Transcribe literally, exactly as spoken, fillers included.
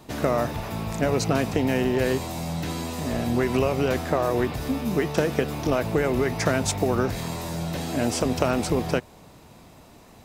car. That was nineteen eighty-eight, and we've loved that car. We, we take it like we have a big transporter, and sometimes we'll take